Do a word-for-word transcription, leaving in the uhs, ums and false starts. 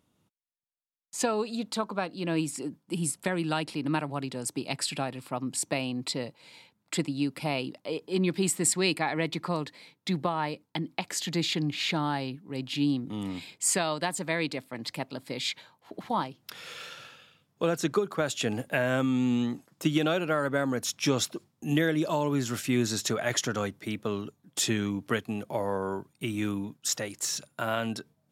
So you talk about, you know, he's he's very likely, no matter what he does, be extradited from Spain to to the U K. In your piece this week, I read you called Dubai an extradition-shy regime. Mm. So that's a very different kettle of fish. Why? Well, that's a good question. Um, the United Arab Emirates just nearly always refuses to extradite people to Britain or E U states. And